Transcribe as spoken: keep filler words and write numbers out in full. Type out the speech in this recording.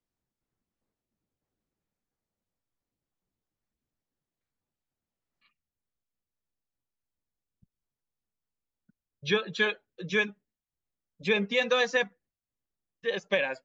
Yo, yo, yo, en- yo entiendo ese. Esperas,